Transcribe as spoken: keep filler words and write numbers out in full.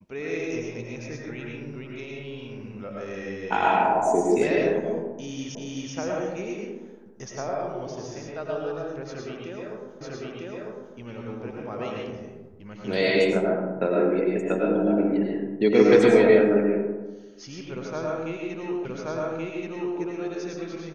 compré en ese Green, green Game eh, Ah, sí, sí. Set y, y ¿saben qué? Estaba como sesenta dólares precio retail, precio retail y me lo compré como a veinte, imagínate. Eh, está, está bien, está de maravilla. Yo creo que eso voy a hacer. Sí, pero ¿saben qué? Quiero, pero ¿saben qué? Quiero, quiero ver ese precio